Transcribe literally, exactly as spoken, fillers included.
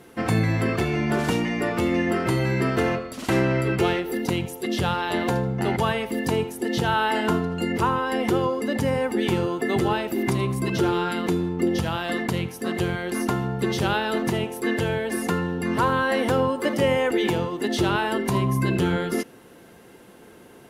The wife takes the child, the wife takes the child. Hi-ho the dairy-o, the wife takes the child. The child takes the nurse, the child takes the nurse. Hi-ho the dairy-o, the child takes the nurse.